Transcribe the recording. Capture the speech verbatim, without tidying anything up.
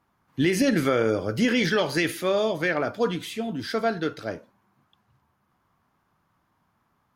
Les éleveurs dirigent leurs efforts vers la production du cheval de trait.